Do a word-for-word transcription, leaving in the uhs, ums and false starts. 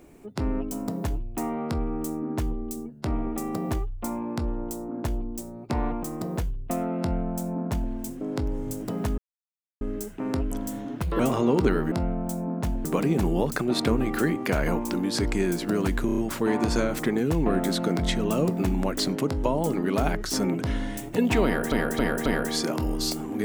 Well, hello there, everybody, and welcome to Stony Creek. I hope the music is really cool for you this afternoon. We're just going to chill out and watch some football and relax and enjoy, our, enjoy ourselves.